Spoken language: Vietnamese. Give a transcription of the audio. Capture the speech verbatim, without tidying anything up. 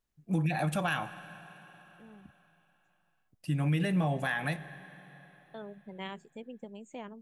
Bột nghệ cho vào Ừ. thì nó mới lên màu vàng đấy. Ừ, thế nào chị thấy bình thường bánh xèo nó